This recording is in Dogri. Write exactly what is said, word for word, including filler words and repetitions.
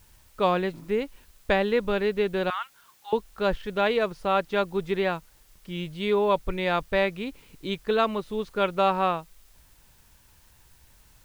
कालज दे पैह्‌ले ब'रे दे दुरान ओह् कश्टदाई अवसाद चा गुजरेआ की जे ओह् अपने आपै गी इक्कला मसूस करदा हा।